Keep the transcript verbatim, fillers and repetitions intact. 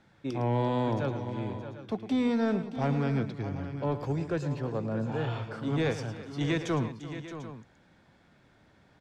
이 어... 자국이. 토끼는 발 모양이 어떻게 되나요? 어 거기까지는 기억 안 나는데 아, 이게 이게 좀 이게 좀